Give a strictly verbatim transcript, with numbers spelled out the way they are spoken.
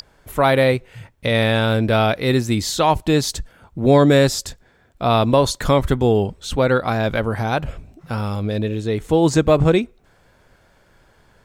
Friday, and uh, it is the softest, warmest, uh, most comfortable sweater I have ever had, um, and it is a full zip-up hoodie.